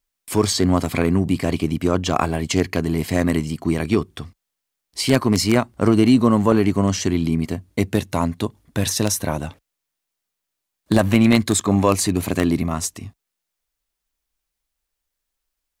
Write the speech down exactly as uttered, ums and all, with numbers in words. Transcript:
Forse nuota fra le nubi cariche di pioggia alla ricerca delle effemere di cui era ghiotto. Sia come sia, Roderigo non volle riconoscere il limite e pertanto perse la strada. L'avvenimento sconvolse i due fratelli rimasti.